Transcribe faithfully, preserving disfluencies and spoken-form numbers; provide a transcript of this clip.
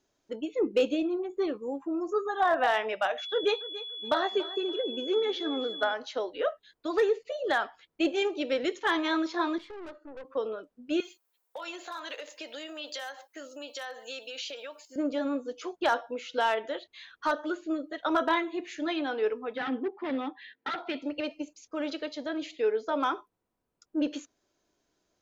bizim bedenimize, ruhumuza zarar vermeye başlıyor ve bahsettiğim gibi bizim yaşamımızdan çalıyor. Dolayısıyla dediğim gibi lütfen yanlış anlaşılmasın bu konu. Biz o insanlara öfke duymayacağız, kızmayacağız diye bir şey yok. Sizin canınızı çok yakmışlardır, haklısınızdır ama ben hep şuna inanıyorum hocam. Bu konu affetmek, evet biz psikolojik açıdan işliyoruz ama bir psikolojik